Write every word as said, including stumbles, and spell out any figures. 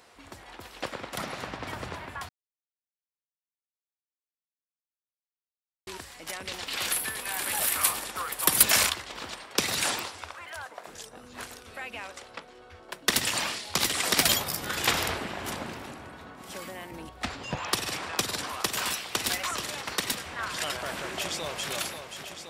Down in the frag out. Killed an enemy. She's low, she's low, she's low, she's low.